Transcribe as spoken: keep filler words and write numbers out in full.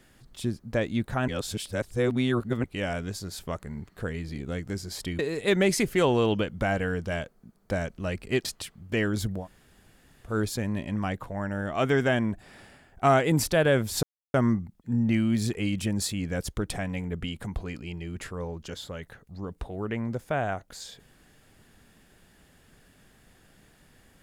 just that you kind of that we were gonna, yeah, this is fucking crazy. Like, this is stupid. It, it makes you feel a little bit better that that like it's there's one person in my corner other than uh, instead of some news agency that's pretending to be completely neutral, just like reporting the facts.